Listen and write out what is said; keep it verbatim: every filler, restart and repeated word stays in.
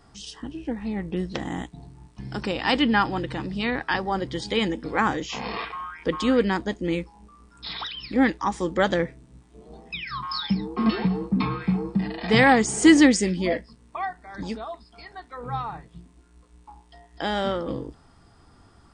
How did her hair do that? Okay, I did not want to come here. I wanted to stay in the garage. But you would not let me. You're an awful brother. There are scissors in here. Let's park ourselves you... in the garage. Oh.